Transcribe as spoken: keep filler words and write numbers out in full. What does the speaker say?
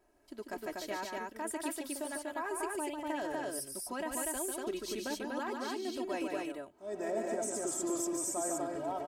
do Cafatiá, casa que funciona há quase quarenta anos, no coração de Curitiba, do ladinho do Guairão. A ideia é que essas pessoas que saiam